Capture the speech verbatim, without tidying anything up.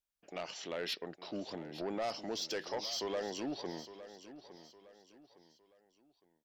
nach Fleisch und Kuchen. Wonach muss der Koch so lang suchen?